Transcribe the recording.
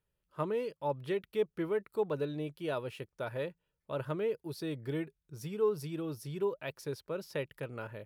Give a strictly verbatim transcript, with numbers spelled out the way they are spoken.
हमें ऑब्जेक्ट के पिवट को बदलने की आवश्यकता है और हमें उसे grid zero zero zero axis पर सेट करना है।